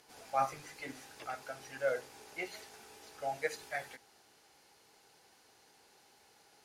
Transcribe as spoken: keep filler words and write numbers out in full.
Passing skills are considered its strongest attribute.